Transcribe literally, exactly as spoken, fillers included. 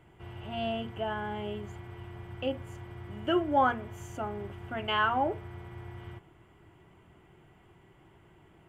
Hey guys, it's the one song for now.